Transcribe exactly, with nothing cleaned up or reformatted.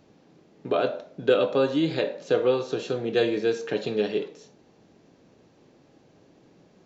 but the apology had several social media users scratching their heads